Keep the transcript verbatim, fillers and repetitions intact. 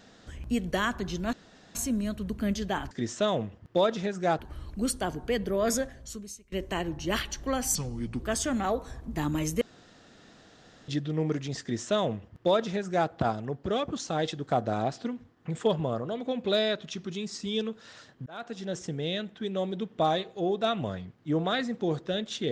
e data de nascimento do candidato. Inscrição pode resgatar. Gustavo Pedrosa, subsecretário de Articulação Educacional, dá mais detalhes. Do número de inscrição, pode resgatar no próprio site do cadastro, informando o nome completo, tipo de ensino, data de nascimento e nome do pai ou da mãe. E o mais importante é